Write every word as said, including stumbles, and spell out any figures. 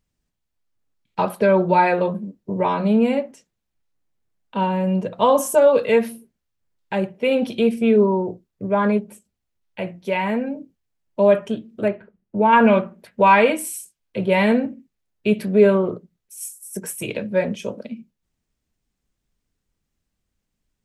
after a while of running it. And also, if I think if you run it again, or like one or twice again, it will succeed eventually.